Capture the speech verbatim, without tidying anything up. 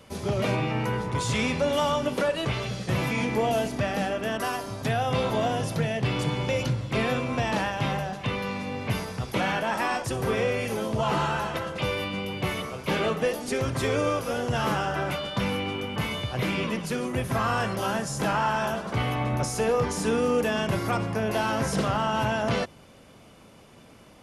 Cause she belonged to Freddie and he was bad, and I never was ready to make him mad. I'm glad I had to wait a while, a little bit too juvenile. I needed to refine my style, a silk suit and a crocodile smile.